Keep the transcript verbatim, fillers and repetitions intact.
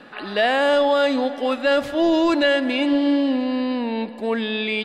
لا ويقذفون من كل